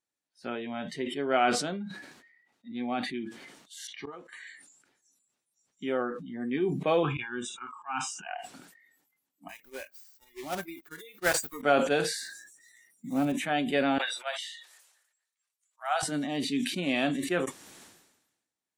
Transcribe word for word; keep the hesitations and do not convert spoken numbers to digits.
So you want to take your rosin and you want to stroke your your new bow hairs across that, like this. So you want to be pretty aggressive about this. You want to try and get on as much rosin as you can. If you have